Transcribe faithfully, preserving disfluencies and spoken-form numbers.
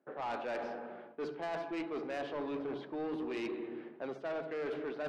projects. This past week was National Lutheran Schools Week, and the seventh graders presented